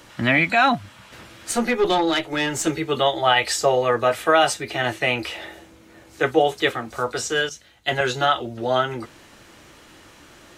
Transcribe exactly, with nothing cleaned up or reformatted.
And there you go. Some people don't like wind, some people don't like solar, but for us, we kind of think they're both different purposes, and there's not one